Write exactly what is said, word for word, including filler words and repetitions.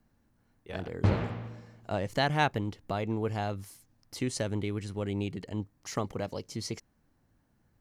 yeah. and Arizona. Uh, if that happened, Biden would have two seventy, which is what he needed, and Trump would have like two sixty.